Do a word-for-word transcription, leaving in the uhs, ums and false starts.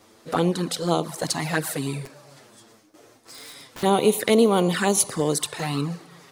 abundant love that I have for you. Now, if anyone has caused pain